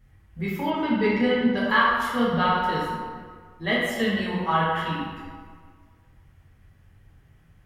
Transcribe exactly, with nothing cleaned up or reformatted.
Before we begin the actual baptism, let's renew our creed.